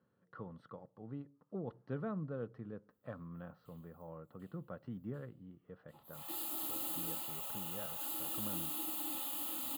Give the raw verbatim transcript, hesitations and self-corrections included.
kunskap. Och vi återvänder till ett ämne som vi har tagit upp här tidigare i effekten G D P R. Välkommen